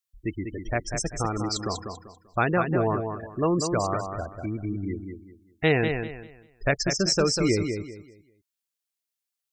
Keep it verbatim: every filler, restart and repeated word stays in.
to keep the Texas economy strong. Find out more at lone star dot e d u and Texas Association